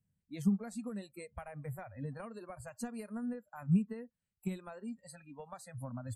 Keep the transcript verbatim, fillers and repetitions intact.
Y es un clásico en el que, para empezar, el entrenador del Barça, Xavi Hernández, admite que el Madrid es el equipo más en forma de